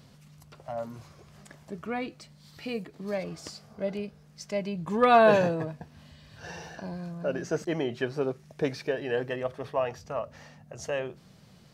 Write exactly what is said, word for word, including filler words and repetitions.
Um, the Great Pig Race. Ready, steady, grow. uh, and it's this image of sort of pigs get, you know, getting off to a flying start. And so